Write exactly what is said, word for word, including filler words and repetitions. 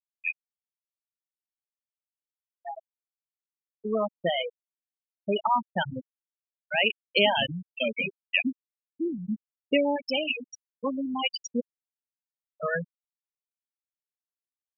Who will say, they all sound the same, right? And, okay, yeah. hmm, there are days when we might just or